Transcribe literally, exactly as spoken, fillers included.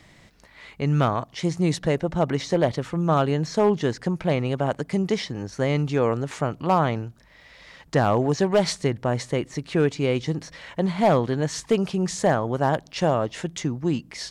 In March, his newspaper published a letter from Malian soldiers complaining about the conditions they endure on the front line. Dow was arrested by state security agents and held in a stinking cell without charge for two weeks.